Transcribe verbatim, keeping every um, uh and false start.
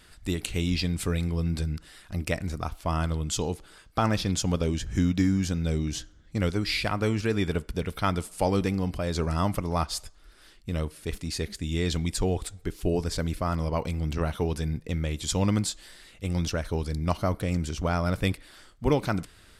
the occasion for England and, and getting to that final and sort of banishing some of those hoodoos and those, you know, those shadows really that have that have kind of followed England players around for the last, you know, fifty, sixty years. And we talked before the semi-final about England's record in, in major tournaments, England's record in knockout games as well. And I think we're all kind of